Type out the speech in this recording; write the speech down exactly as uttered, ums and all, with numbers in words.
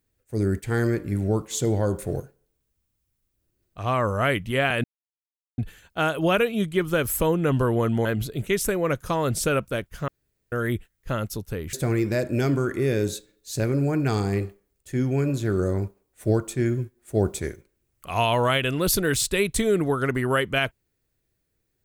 for the retirement you've worked so hard for. All right. Yeah. And uh, why don't you give that phone number one more time in case they want to call and set up that complimentary consultation? Tony, that number is seven one nine, two one zero, four two four two. All right. And listeners, stay tuned. We're going to be right back.